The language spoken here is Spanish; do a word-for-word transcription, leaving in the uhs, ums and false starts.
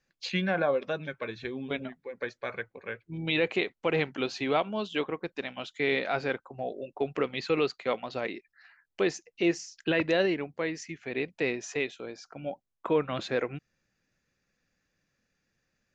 China, la verdad, me parece un muy Bueno, buen país para recorrer. mira que, por ejemplo, si vamos, yo creo que tenemos que hacer como un compromiso los que vamos a ir. Pues es la idea de ir a un país diferente, es eso, es como conocer